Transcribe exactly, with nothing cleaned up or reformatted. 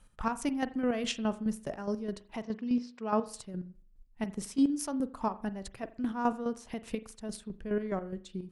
Passing admiration of Mister Elliot had at least roused him, and the scenes on the common at Captain Harville's had fixed her superiority.